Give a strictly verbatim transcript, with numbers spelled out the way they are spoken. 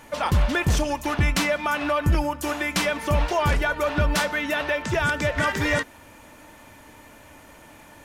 Me true to the game and not new to the game. Some boy ya run long every and they can't get no fame.